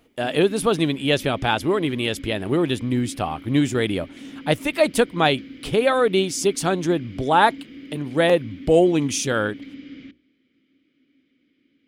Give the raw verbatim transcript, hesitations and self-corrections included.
Uh, it, this wasn't even E S P N El Paso. We weren't even E S P N then. We were just news talk, news radio. I think I took my K R O D six hundred black and red bowling shirt